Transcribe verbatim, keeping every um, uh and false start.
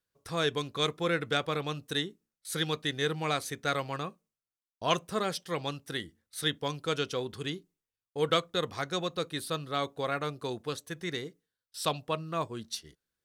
ଅର୍ଥ ଏବଂ କର୍ପୋରେଟ୍ ବ୍ୟାପାର ମନ୍ତ୍ରୀ ଶ୍ରୀମତୀ ନିର୍ମଳା ସୀତାରମଣ, ଅର୍ଥରାଷ୍ଟ୍ର ମନ୍ତ୍ରୀ ଶ୍ରୀ ପଙ୍କଜ ଚୌଧୁରୀ ଓ ଡକ୍ଟର ଭାଗବତ କିଶନ ରାଓ କରାଡଙ୍କ ଉପସ୍ଥିତିରେ ସମ୍ପନ୍ନ ହୋଇଛି।